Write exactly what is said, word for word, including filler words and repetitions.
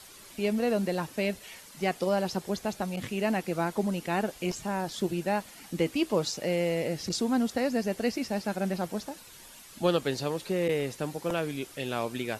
donde la Fed, ya todas las apuestas también giran a que va a comunicar esa subida de tipos. Eh, ¿Se suman ustedes desde Tresis a esas grandes apuestas? Bueno, pensamos que está un poco en la, en la obligación